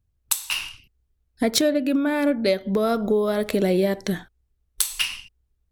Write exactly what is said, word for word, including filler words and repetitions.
Acholi gimaro dek boo agura ki layata.